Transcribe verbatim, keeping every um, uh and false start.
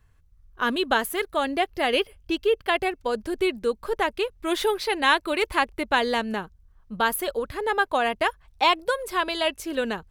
আমি বাসের কন্ডাক্টরের টিকিট কাটার পদ্ধতির দক্ষতাকে প্রশংসা না করে থাকতে পারলাম না। বাসে ওঠানামা করাটা একদম ঝামেলার ছিল না।